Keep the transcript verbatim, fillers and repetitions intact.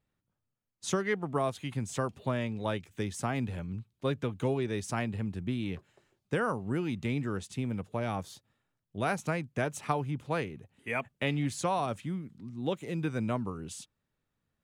Sergei Bobrovsky can start playing like they signed him, like the goalie they signed him to be, they're a really dangerous team in the playoffs. Last night, that's how he played. Yep. And you saw, if you look into the numbers,